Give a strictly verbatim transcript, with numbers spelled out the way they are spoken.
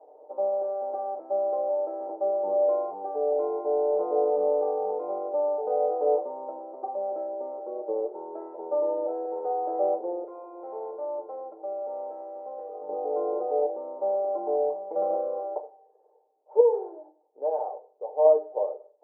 Now, the hard part.